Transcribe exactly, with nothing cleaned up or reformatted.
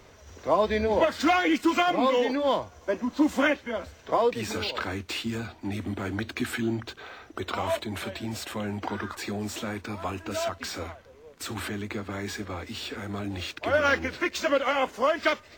Trau dich nur. Was schlage ich zusammen? Trau dich nur. Wenn du zu frech wirst. Trau dich Dieser nur. Streit hier, nebenbei mitgefilmt, betraf den verdienstvollen Produktionsleiter Walter Sachser. Zufälligerweise war ich einmal nicht gemeint. Euer Gewichse mit eurer Freundschaft